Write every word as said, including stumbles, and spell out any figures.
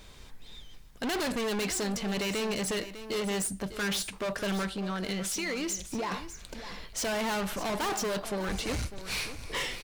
Another thing that makes it intimidating is it, it is the first book that I'm working on in a series. Yeah. So I have all that to look forward to.